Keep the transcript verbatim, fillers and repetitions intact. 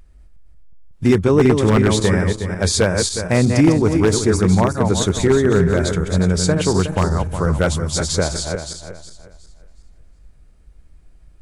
The ability to understand, assess, and deal with risk is the mark of a superior investor and an essential requirement for investment success.